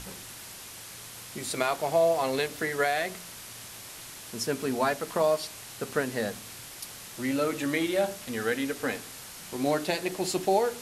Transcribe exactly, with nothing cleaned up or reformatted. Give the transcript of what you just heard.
Use some alcohol on a lint-free rag and simply wipe across the print head. Reload your media and you're ready to print. For more technical support,